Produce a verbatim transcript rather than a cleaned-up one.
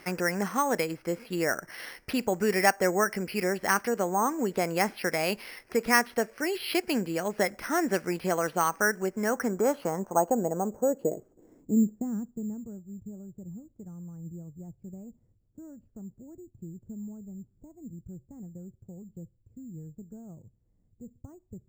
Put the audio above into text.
during the holidays this year. People booted up their work computers after the long weekend yesterday to catch the free shipping deals that tons of retailers offered with no conditions like a minimum purchase. In fact, the number of retailers that hosted online deals yesterday surged from forty-two to more than seventy percent of those polled just two years ago. Despite the